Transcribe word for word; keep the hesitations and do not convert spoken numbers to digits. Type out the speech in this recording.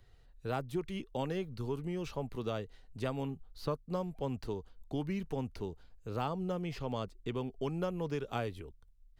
রাজ্যটি অনেক ধর্মীয় সম্প্রদায়, যেমন সতনামপন্থ, কবিরপন্থ, রামনামী সমাজ এবং অন্যান্যদের আয়োজক।